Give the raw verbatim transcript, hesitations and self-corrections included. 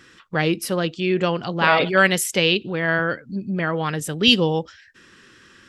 right? So like you don't allow, right. you're in a state where marijuana is illegal.